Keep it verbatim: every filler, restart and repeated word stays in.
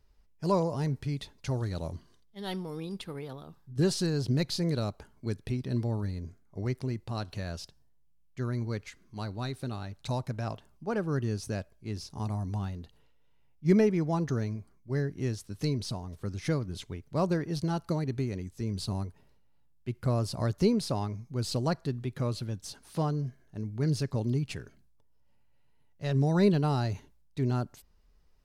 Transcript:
Hello, I'm Pete Torriello. And I'm Maureen Torriello. This is Mixing It Up with Pete and Maureen, a weekly podcast during which my wife and I talk about whatever it is that is on our mind. You may be wondering, where is the theme song for the show this week? Well, there is not going to be any theme song because our theme song was selected because of its fun and whimsical nature. And Maureen and I do not